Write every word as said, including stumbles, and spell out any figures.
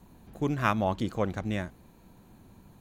คุณหาหมอกี่คนครับเนี่ย